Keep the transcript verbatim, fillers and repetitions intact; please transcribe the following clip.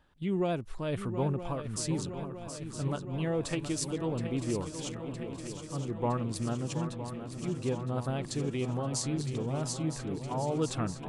You write a play for Bonaparte and Caesar, and let Nero take his fiddle and beat the orchestra. Under Barnum's management, you'd get enough activity in one season to last you through all eternity.